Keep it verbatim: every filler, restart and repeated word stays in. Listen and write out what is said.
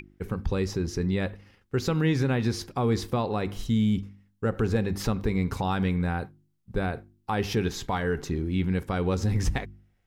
different places. And yet, for some reason, I just always felt like he represented something in climbing that that I should aspire to, even if I wasn't exactly